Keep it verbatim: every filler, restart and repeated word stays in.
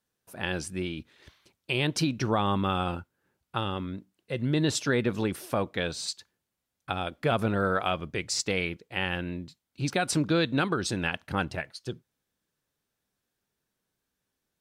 as the anti-drama, um, administratively focused uh, governor of a big state. And he's got some good numbers in that context. To